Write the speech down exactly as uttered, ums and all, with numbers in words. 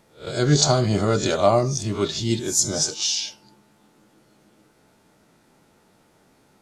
Every time he heard the alarm, he would heed its message.